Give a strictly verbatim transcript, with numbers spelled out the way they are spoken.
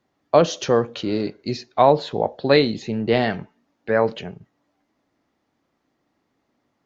Oostkerke is also a place in Dam, Belgium.